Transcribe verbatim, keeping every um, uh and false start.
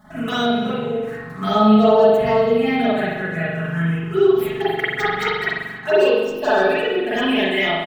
Mambo, Mambo Italiano, I forgot the honey. Ooh. Okay, sorry, we're gonna be done here now.